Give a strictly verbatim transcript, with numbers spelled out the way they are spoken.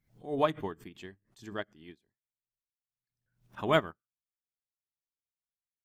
or whiteboard feature to direct the user. However,